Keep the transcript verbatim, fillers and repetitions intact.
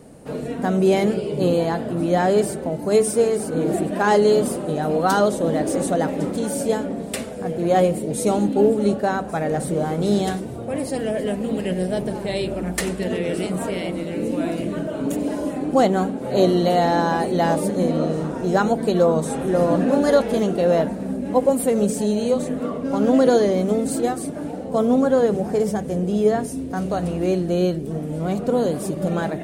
También eh, actividades con jueces, eh, fiscales, eh, abogados sobre acceso a la justicia, actividades de difusión pública para la ciudadanía. ¿Cuáles son los, los números, los datos que hay con respecto a la violencia en el Uruguay? Bueno, el, las, el, digamos que los, los números tienen que ver o con femicidios, con número de denuncias, con número de mujeres atendidas, tanto a nivel de nuestro, del sistema de